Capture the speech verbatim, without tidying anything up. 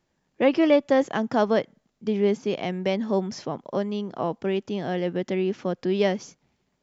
regulators uncovered deficiency and banned Holmes from owning or operating a laboratory for two years